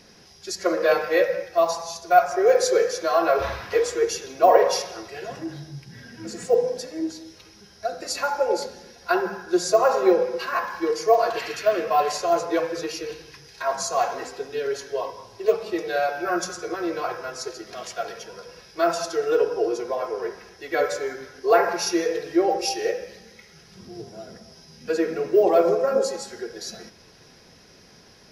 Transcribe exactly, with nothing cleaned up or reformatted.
Just coming down here, past just about through Ipswich. Now I know Ipswich and Norwich don't get on. There's a football teams. Now this happens. And the size of your pack, your tribe, is determined by the size of the opposition outside, and it's the nearest one. You look in uh, Manchester, Man United, Man City can't stand each other. Manchester and Liverpool, there's a rivalry. You go to Lancashire and Yorkshire, ooh, no. There's even a war over roses, for goodness sake.